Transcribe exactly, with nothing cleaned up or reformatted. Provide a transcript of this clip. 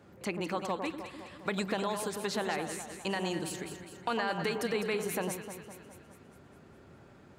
technical topic, but you can also specialize in an industry on a day-to-day basis and